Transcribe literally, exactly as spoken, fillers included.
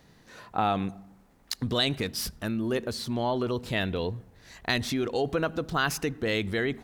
um, blankets and lit a small little candle, and she would open up the plastic bag very